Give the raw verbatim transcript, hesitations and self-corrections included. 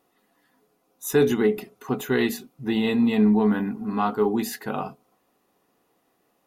Sedgwick portrays the Indian woman Magawisca.